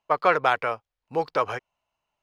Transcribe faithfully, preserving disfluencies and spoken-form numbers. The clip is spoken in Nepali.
पकडबाट मुक्त भए।